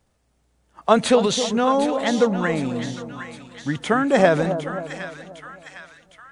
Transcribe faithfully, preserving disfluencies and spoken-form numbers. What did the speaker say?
until the snow and the rain return to heaven